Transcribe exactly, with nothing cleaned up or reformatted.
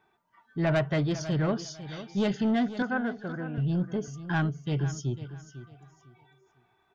La batalla es feroz y al final todos los sobrevivientes han perecido.